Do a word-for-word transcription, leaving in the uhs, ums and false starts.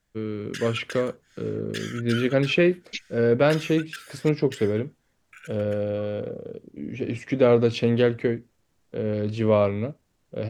Eee, başka, eee, izlenecek, hani, şey, eee, ben şey kısmını çok severim. Eee, şey Üsküdar'da Çengelköy, eee, civarını. Eee